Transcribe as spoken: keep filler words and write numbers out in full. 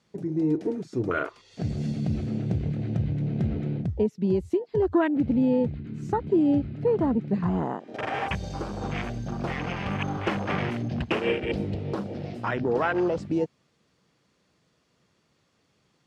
විදුලියේ උණුසුම S B S Sinhala ගුවන් විදුලියේ සතියේ ක්‍රීඩා විග්‍රහය අයිබෝවන් S B S